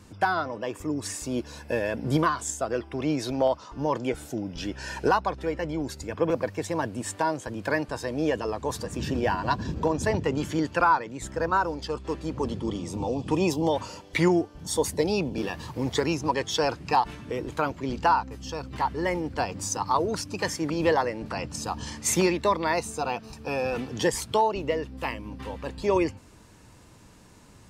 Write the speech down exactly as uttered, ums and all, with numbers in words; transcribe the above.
dai flussi eh, di massa del turismo mordi e fuggi. La particolarità di Ustica, proprio perché siamo a distanza di trentasei miglia dalla costa siciliana, consente di filtrare, di scremare un certo tipo di turismo, un turismo più sostenibile, un turismo che cerca eh, tranquillità, che cerca lentezza. A Ustica si vive la lentezza, si ritorna a essere eh, gestori del tempo, perché io ho il